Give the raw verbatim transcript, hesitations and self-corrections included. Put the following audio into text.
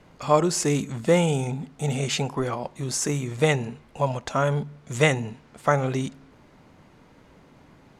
How to say vein in Haitian Creole? You say vein. One more time, vein. Finally,